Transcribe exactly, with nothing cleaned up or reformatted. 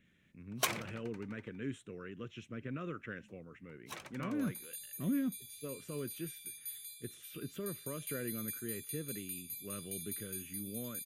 Mm-hmm. How the hell would we make a news story? Let's just make another Transformers movie. You know, oh, yeah. like oh yeah. So so it's just it's it's sort of frustrating on the creativity level because you want